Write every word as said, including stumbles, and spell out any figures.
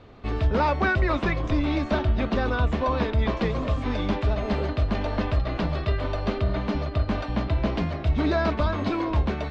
Love when music teaser, you can ask for anything sweeter. You hear banjo,